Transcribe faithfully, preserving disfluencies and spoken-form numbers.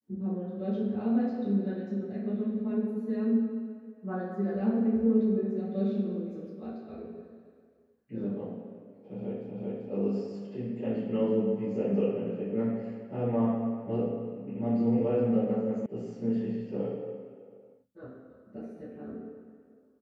'n paar Monate in Deutschland gearbeitet und bin dann jetzt noch nach Ecuador gefahren letztes Jahr. War dann jetzt wieder da für sechs Monate und bin jetzt wieder nach Deutschland, um 'n Visum zu beantragen. Genau. Super. Perfekt, perfekt. Also, es klingt eigentlich genauso, wie es sein soll im Endeffekt, ne? Einfach mal mal mal 'n bisschen rumreisen und dann ganz, ganz das finde ich richtig toll. Ja, das ist der Plan.